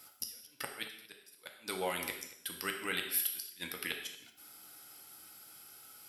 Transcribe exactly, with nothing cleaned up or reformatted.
The urgent priority today is to end the war in Gaza, to bring relief to the civilian population.